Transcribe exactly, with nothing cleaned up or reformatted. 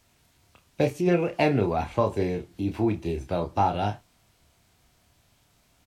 Beth yw'r enw a rhoddir i fwydydd fel bara?